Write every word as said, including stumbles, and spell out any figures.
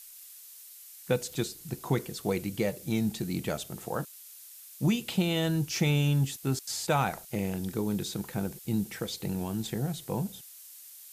That's just the quickest way to get into the adjustment for it. We can change the style and go into some kind of interesting ones here, I suppose.